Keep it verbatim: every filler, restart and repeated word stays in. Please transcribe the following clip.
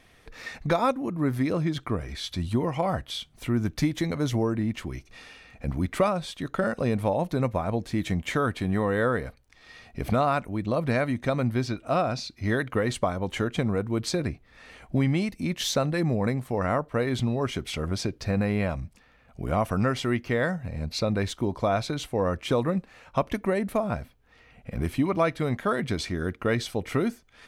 God would reveal His grace to your hearts through the teaching of His Word each week, and we trust you're currently involved in a Bible-teaching church in your area. If not, we'd love to have you come and visit us here at Grace Bible Church in Redwood City. We meet each Sunday morning for our praise and worship service at ten a.m. We offer nursery care and Sunday school classes for our children up to grade five. And if you would like to encourage us here at Graceful Truth,